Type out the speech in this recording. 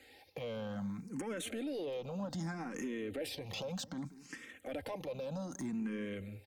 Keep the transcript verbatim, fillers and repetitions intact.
øh, hvor jeg spillede nogle af de her øh, Ratchet and Clank-spil. Og der kom blandt andet en, øh,